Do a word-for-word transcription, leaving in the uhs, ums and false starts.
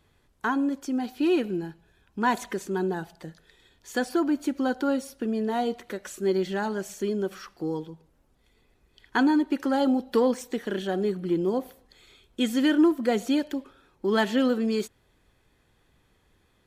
Анна Тимофеевна, мать космонавта, с особой теплотой вспоминает, как снаряжала сына в школу. Она напекла ему толстых ржаных блинов и, завернув газету, уложила вместе